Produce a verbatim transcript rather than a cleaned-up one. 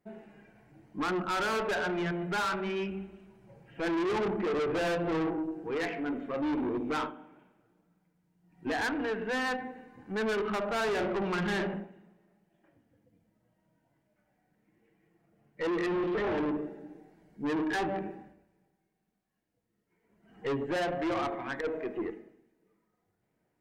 من أراد أن يتبعني فلينكر ذاته ويحمل صليبه ويتبعني، لأن الذات من الخطايا الأمهات. الإنسان من أجل الذات بيقع في حاجات كتير.